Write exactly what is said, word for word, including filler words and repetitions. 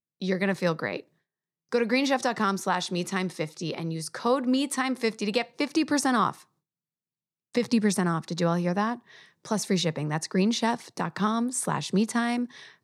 you're going to feel great. Go to greenchef.com slash MeTime50 and use code MeTime fifty to get fifty percent off. fifty percent off. Did you all hear that? Plus free shipping. That's greenchef.com slash MeTime